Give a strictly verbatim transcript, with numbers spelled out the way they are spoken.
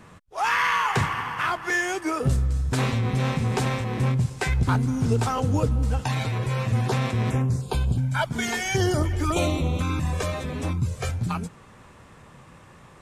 Wow, I feel good. I knew that I wouldn't. I feel good.